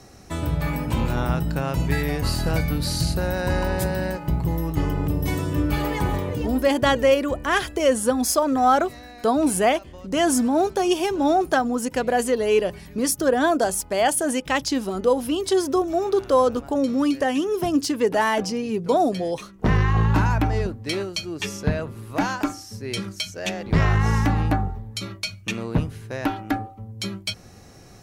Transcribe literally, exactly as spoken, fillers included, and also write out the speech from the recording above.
Na cabeça do século. Um verdadeiro artesão sonoro, Tom Zé desmonta e remonta a música brasileira, misturando as peças e cativando ouvintes do mundo todo com muita inventividade e bom humor. Ah, meu Deus do céu, vá ser sério assim no inferno.